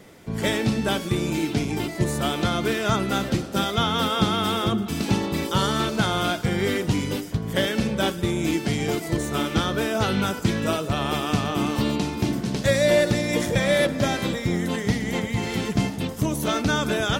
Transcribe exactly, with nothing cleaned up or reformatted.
Jendak libi Husana be'alna titalam Ana eli Jendak libi Husana be'alna titalam Eli Jendak libi Husana be'alna